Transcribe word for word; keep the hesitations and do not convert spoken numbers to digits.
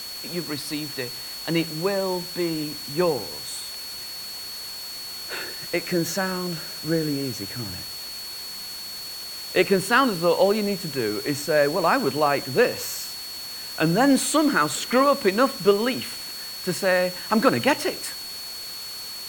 You've received it, and it will be yours. It can sound really easy, can't it? It can sound as though all you need to do is say, well, I would like this, and then somehow screw up enough belief to say, I'm going to get it.